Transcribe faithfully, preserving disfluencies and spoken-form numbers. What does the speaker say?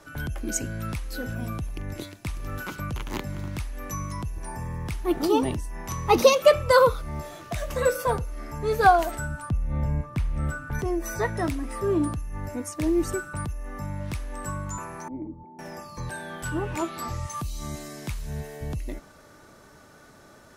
Let me see. I can't. Ooh, nice. I can't get the. There's a. There's a. Thing stuck on my screen. What's on your screen? Hmm. Oh, okay.